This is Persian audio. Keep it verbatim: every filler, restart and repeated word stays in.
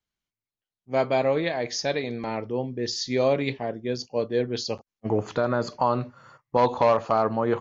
و برای اکثر این مردم بسیاری هرگز قادر به سخن گفتن از آن با کارفرمای